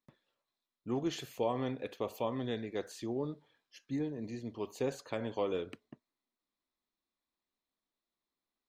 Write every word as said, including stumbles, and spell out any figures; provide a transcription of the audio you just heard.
Logische Formen, etwa Formen der Negation, spielen in diesem Prozess keine Rolle.